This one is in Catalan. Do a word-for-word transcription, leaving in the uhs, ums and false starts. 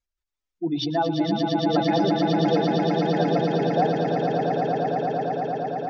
Originalment, la casa